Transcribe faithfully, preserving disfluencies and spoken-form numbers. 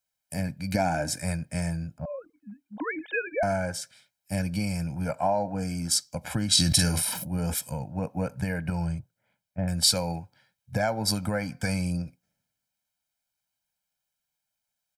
and guys and, and uh, great set of guys. And again, we are always appreciative with uh, what, what they're doing. And so that was a great thing.